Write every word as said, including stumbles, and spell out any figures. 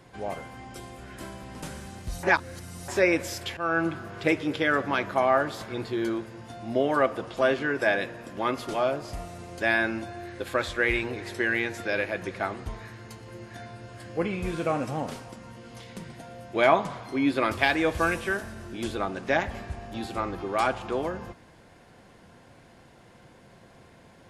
water. Now, say it's turned taking care of my cars into more of the pleasure that it once was than the frustrating experience that it had become. What do you use it on at home? Well, we use it on patio furniture, we use it on the deck, use it on the garage door.